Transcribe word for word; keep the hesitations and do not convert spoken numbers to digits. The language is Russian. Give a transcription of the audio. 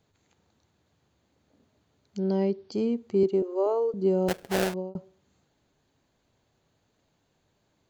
найти перевал дятлова